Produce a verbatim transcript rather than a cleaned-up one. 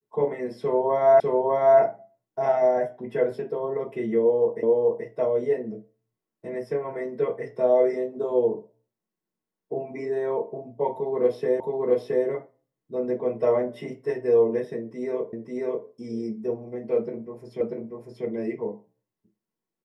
comenzó a, comenzó a, a escucharse todo lo que yo, yo estaba oyendo. En ese momento estaba viendo un video un poco grosero, poco grosero, donde contaban chistes de doble sentido, sentido, y de un momento a otro el profesor, otro el profesor me dijo,